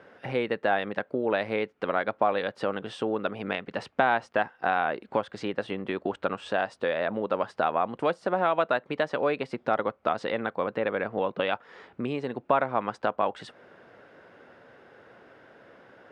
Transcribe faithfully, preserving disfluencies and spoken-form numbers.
heitetään ja mitä kuulee heitettävän aika paljon, että se on niin kuin se suunta, mihin meidän pitäisi päästä, ää, koska siitä syntyy kustannussäästöjä ja muuta vastaavaa. Mutta voisitko vähän avata, että mitä se oikeasti tarkoittaa, se ennakoiva terveydenhuolto ja mihin se niin kuin parhaimmassa tapauksessa